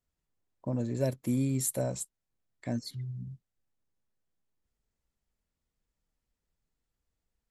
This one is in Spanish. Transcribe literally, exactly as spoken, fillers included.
¿Conoces artistas, canciones?